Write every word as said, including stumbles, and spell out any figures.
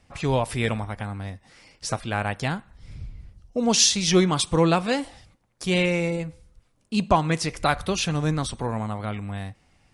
Ποιο αφιέρωμα θα κάναμε στα φιλαράκια. Όμως η ζωή μας πρόλαβε και είπαμε έτσι εκτάκτως, ενώ δεν ήταν στο πρόγραμμα να βγάλουμε